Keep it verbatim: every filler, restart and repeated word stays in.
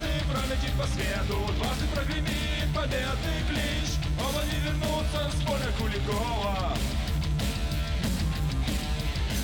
Пролетит по свету, дважды прогремит победный клич. Оба не вернутся с поля Куликова.